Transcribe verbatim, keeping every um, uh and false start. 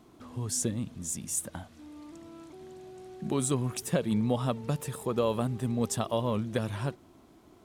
حسین زیستم. بزرگترین محبت خداوند متعال در حق